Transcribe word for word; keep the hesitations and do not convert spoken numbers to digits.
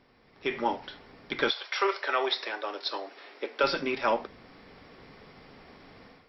It won't. Because the truth can always stand on its own. It doesn't need help.